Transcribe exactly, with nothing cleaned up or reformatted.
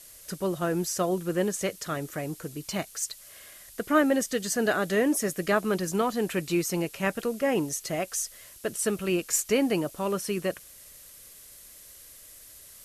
Multiple homes sold within a set time frame could be taxed. The Prime Minister Jacinda Ardern says the government is not introducing a capital gains tax, but simply extending a policy that